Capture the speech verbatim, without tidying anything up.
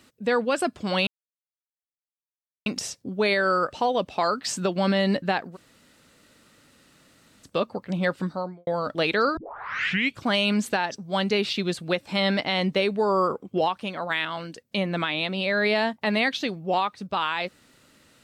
There was a point where Paula Parks, the woman that wrote this book, we're going to hear from her more later, she claims that one day she was with him and they were walking around in the Miami area, and they actually walked by